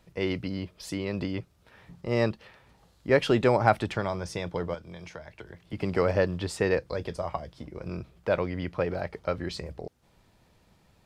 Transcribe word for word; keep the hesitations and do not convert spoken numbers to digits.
A, B, C, and D. And you actually don't have to turn on the sampler button in Traktor. You can go ahead and just hit it like it's a hotkey, and that'll give you playback of your sample.